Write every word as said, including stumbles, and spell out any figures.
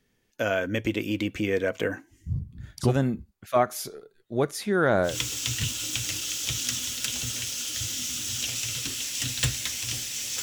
uh, M I P I to E D P adapter. So cool. Then, Fox, what's your... Uh...